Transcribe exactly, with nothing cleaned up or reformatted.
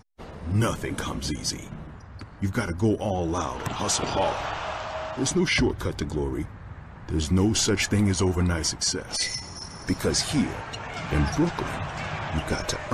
Nothing comes easy. You've got to go all out and hustle hard. There's no shortcut to glory. There's no such thing as overnight success. Because here, in Brooklyn, you've got to